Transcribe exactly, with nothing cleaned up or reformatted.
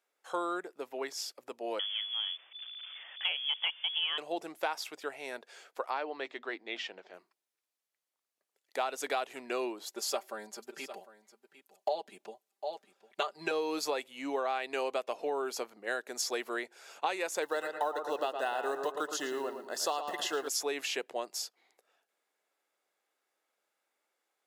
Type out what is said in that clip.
heard the voice of the boy. And hold him fast with your hand, for I will make a great nation of him. God is a God who knows the sufferings of the, the people. Of the people. All people. All people. Not knows like you or I know about the horrors of American slavery. Ah, yes, I read an article about that, or a book or two, and I saw a picture of a slave ship once.